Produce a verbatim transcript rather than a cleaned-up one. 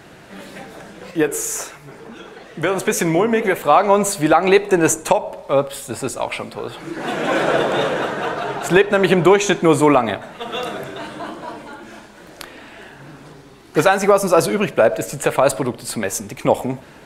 Jetzt wird uns ein bisschen mulmig. Wir fragen uns, wie lange lebt denn das Top... Ups, das ist auch schon tot. Es lebt nämlich im Durchschnitt nur so lange. Das Einzige, was uns also übrig bleibt, ist die Zerfallsprodukte zu messen, die Knochen.